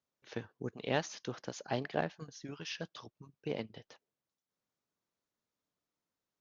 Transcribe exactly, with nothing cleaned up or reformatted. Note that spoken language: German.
Kämpfe wurden erst durch das Eingreifen syrischer Truppen beendet.